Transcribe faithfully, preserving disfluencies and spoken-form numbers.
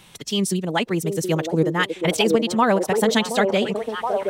The teens, so even a light breeze makes us feel much cooler than that. And it stays windy tomorrow. Expect sunshine to start the day.